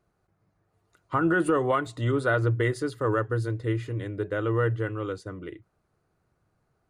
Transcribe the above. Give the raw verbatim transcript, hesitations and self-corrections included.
Hundreds were once used as a basis for representation in the Delaware General Assembly.